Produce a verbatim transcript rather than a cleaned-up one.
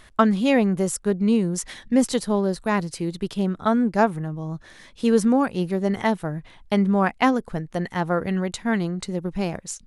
On hearing this good news, Mister Toller's gratitude became ungovernable. He was more eager than ever, and more eloquent than ever in returning to the repairs.